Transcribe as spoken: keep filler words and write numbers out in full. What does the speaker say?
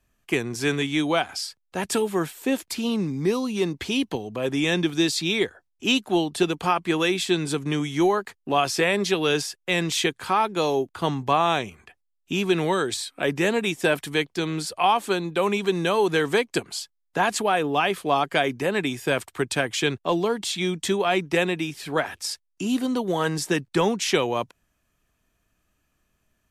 in the U S That's over fifteen million people by the end of this year, equal to the populations of New York, Los Angeles, and Chicago combined. Even worse, identity theft victims often don't even know they're victims. That's why LifeLock Identity Theft Protection alerts you to identity threats, even the ones that don't show up